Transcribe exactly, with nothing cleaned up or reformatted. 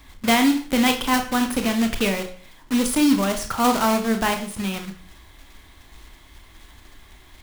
Then the nightcap once again appeared, and the same voice called Oliver by his name.